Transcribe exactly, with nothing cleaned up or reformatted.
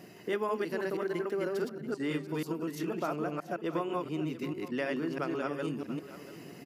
এবং এখানে তোমরা দেখতে পাচ্ছ যে প্রশ্নগুলো ছিল বাংলা এবং হিন্দিতে, ল্যাঙ্গুয়েজ বাংলা এবং হিন্দি।